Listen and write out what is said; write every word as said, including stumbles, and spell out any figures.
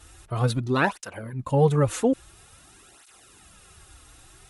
Her husband laughed at her and called her a fool.